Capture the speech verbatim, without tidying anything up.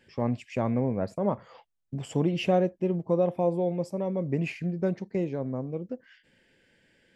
Şu an hiçbir şey anlamadım dersin ama bu soru işaretleri bu kadar fazla olmasına rağmen beni şimdiden çok heyecanlandırdı.